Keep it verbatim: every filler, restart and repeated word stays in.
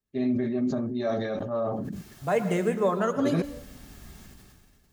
Kane Williamson भी आ गया था भाई, डेविड वार्नर को नहीं